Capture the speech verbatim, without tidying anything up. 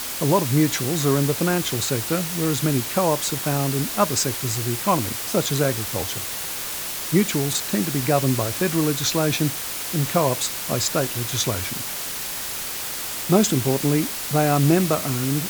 A lot of mutuals are in the financial sector, whereas many co-ops are found in other sectors of the economy, such as agriculture. Mutuals tend to be governed by federal legislation and co-ops by state legislation. Most importantly, they are member-owned